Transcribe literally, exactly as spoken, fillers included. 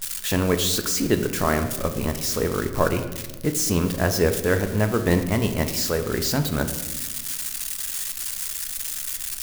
which succeeded the triumph of the anti-slavery party, it seemed as if there had never been any anti-slavery sentiment.